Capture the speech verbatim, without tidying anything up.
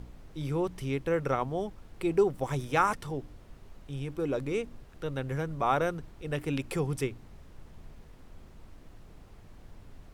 इहो थिएटर ड्रामो केॾो वाहियात हो। इएं पियो लॻे त नंढड़नि ॿारनि इन खे लिखियो हुजे।